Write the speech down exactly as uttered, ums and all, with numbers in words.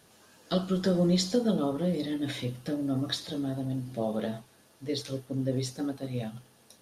El protagonista de l'obra era en efecte un home extremadament pobre, des del punt de vista material.